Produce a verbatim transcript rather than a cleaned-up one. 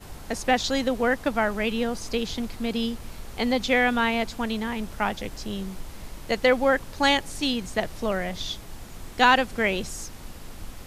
especially the work of our radio station committee and the Jeremiah twenty-nine project team, that their work plants seeds that flourish. God of grace,